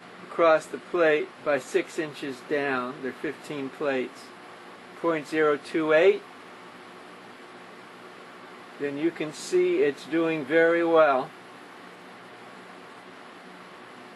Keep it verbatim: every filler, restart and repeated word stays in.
across the plate by six inches down. They're fifteen plates. zero point zero two eight. Then you can see it's doing very well.